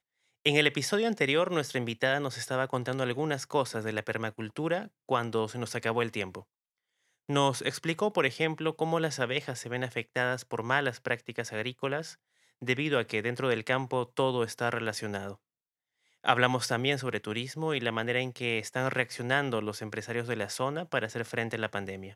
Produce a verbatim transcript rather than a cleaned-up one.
En el episodio anterior, nuestra invitada nos estaba contando algunas cosas de la permacultura cuando se nos acabó el tiempo. Nos explicó, por ejemplo, cómo las abejas se ven afectadas por malas prácticas agrícolas debido a que dentro del campo todo está relacionado. Hablamos también sobre turismo y la manera en que están reaccionando los empresarios de la zona para hacer frente a la pandemia.